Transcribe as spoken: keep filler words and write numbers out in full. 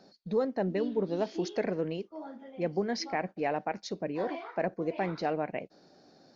Duen també un bordó de fusta arrodonit i amb un escarp a la part superior per a poder penjar el barret.